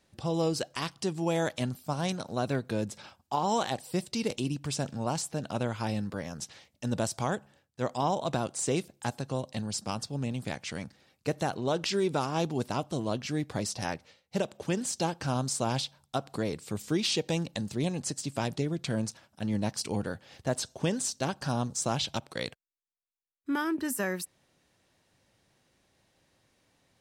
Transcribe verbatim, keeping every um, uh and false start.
polos, activewear, and fine leather goods, all at fifty to eighty percent less than other high-end brands. And the best part? They're all about safe, ethical, and responsible manufacturing. Get that luxury vibe without the luxury price tag. Hit up quince.com slash upgrade for free shipping and three sixty-five day returns on your next order. That's quince.com slash upgrade. Mom deserves...